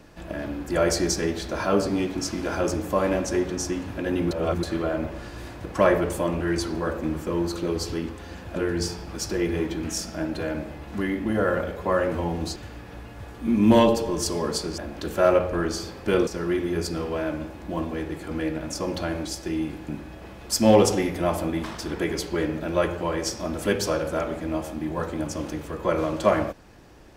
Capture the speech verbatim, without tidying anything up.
Um, the I C S H, the housing agency, the housing finance agency, and then you move on to um, the private funders. We're working with those closely, others, estate agents, and um, we, we are acquiring homes, multiple sources, and developers, builders. There really is no um, one way they come in, and sometimes the smallest lead can often lead to the biggest win, and likewise on the flip side of that we can often be working on something for quite a long time.